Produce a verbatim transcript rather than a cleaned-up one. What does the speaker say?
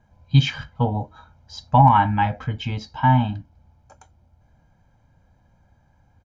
Ischial spine may produce pain.